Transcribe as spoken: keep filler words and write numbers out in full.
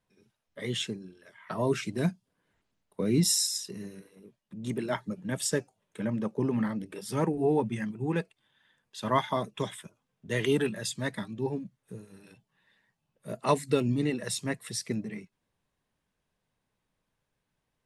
عيش الحواوشي ده كويس. آه، بتجيب اللحمة بنفسك، الكلام ده كله من عند الجزار وهو بيعمله لك بصراحة تحفة. ده غير الأسماك عندهم آه، آه، أفضل من الأسماك في اسكندرية.